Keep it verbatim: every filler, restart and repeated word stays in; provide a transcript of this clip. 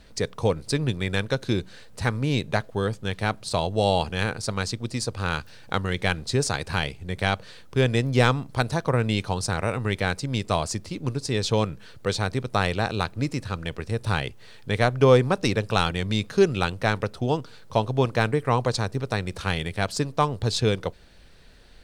เจ็ดคนซึ่งหนึ่งในนั้นก็คือแทมมี่ดักเวิร์ธนะครับสวนะฮะสมาชิกวุฒิสภาอเมริกันเชื้อสายไทยนะครับเพื่อเน้นย้ำพันธกรณีของสหรัฐอเมริกาที่มีต่อสิทธิมนุษยชนประชาธิปไตยและหลักนิติธรรมในประเทศไทยนะครับโดยมติดังกล่าวเนี่ยมีขึ้นหลังการประท้วงของกระบวนการเรียกร้องประชาธิปไตยในไทยนะครับซึ่งต้องเผชิญกับ